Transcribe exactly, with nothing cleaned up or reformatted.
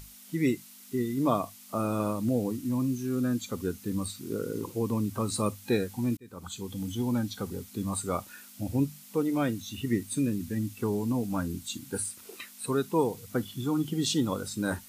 日々、えー、今あもうよんじゅうねん近くやっています、えー、報道に携わってコメンテーターの仕事もじゅうごねん近くやっていますが、もう本当に毎日日々常に勉強の毎日です。それとやっぱり非常に厳しいのはですね、